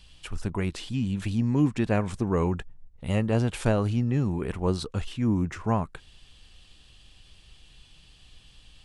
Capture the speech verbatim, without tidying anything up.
With a great heave he moved it out of the road, and as it fell he knew it was a huge rock.